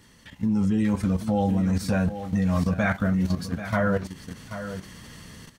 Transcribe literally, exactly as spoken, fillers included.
in the video for the Fold when they said, you know, the background music's like pirates, pirates.